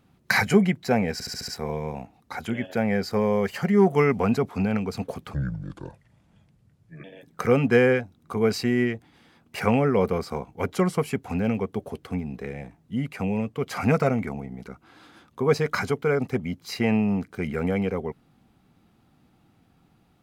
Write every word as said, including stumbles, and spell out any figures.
가족 입장에서 가족 네. 입장에서 혈육을 먼저 보내는 것은 고통입니다. 네. 그런데 그것이 병을 얻어서 어쩔 수 없이 보내는 것도 고통인데 이 경우는 또 전혀 다른 경우입니다. 그것이 가족들한테 미친 그 영향이라고